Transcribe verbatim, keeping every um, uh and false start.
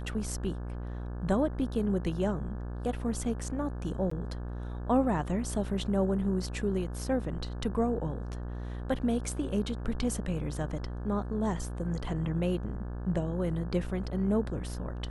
which we speak, though it begin with the young, yet forsakes not the old, or rather suffers no one who is truly its servant to grow old, but makes the aged participators of it not less than the tender maiden, though in a different and nobler sort.